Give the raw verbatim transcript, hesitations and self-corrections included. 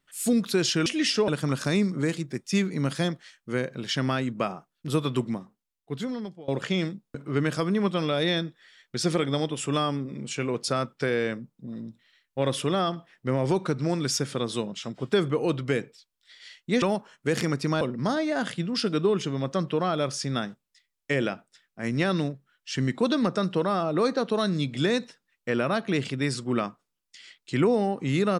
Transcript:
פונקציה של לשאול עליכם לחיים ואיך היא תציב עמכם ולשם מה היא באה. זאת הדוגמה. כותבים לנו פה האורחים ומכוונים אותנו לעיין בספר הקדמות הסולם של הוצאת אה, אור הסולם, במבוא קדמון לספר הזוהר, שם כותב בעוד בית. יש לו ואיך היא מתאימה. מה היה החידוש הגדול שבמתן תורה על הר סיני? אלא, העניין הוא שמקודם מתן תורה לא הייתה תורה נגלית, אלא רק ליחידי סגולה. כי לא העירה